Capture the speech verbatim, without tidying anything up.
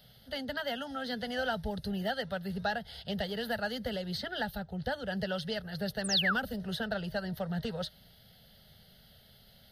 treintena de alumnos ya han tenido la oportunidad de participar en talleres de radio y televisión en la facultad durante los viernes de este mes de marzo. Incluso han realizado informativos.